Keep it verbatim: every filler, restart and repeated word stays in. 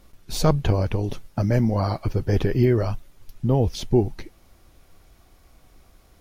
Subtitled "A Memoir of a Better Era", North's book.